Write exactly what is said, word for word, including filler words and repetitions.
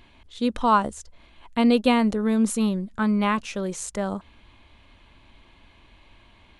She paused, and again the room seemed unnaturally still.